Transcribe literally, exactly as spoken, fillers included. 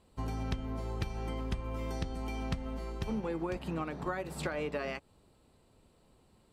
We're working on a Great Australia Day